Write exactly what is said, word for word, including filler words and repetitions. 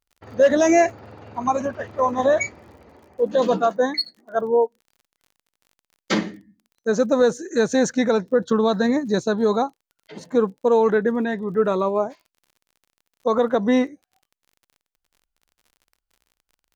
देख लेंगे हमारे जो ट्रैक्टर ओनर है वो क्या बताते हैं। अगर वो वैसे तो वैसे ऐसे इसकी क्लच प्लेट छुड़वा देंगे, जैसा भी होगा। उसके ऊपर ऑलरेडी मैंने एक वीडियो डाला हुआ है, तो अगर कभी